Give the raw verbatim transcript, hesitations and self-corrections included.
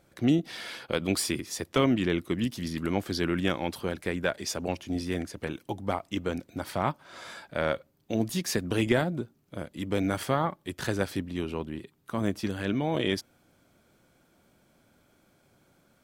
Donc c'est cet homme, Bilal El-Kobi, qui visiblement faisait le lien entre Al-Qaïda et sa branche tunisienne qui s'appelle Okba Ibn Nafa. Euh, on dit que cette brigade, euh, Ibn Nafa, est très affaiblie aujourd'hui. Qu'en est-il réellement et